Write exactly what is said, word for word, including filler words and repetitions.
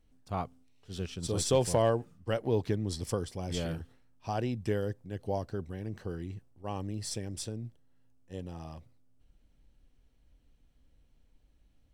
top positions. So, like so far, Brett Wilkin was the first last yeah. year. Hottie, Derek, Nick Walker, Brandon Curry, Rami, Samson, and uh,